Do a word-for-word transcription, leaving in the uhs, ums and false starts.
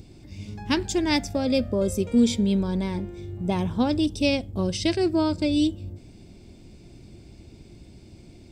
همچون اطفال بازیگوش میمانند، در حالی که عاشق واقعی